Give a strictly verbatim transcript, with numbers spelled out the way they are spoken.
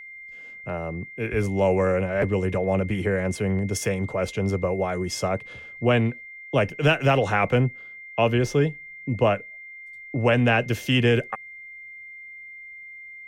um, is lower, and I really don't want to be here answering the same questions about why we suck. When like that, that'll happen, obviously, but when that defeated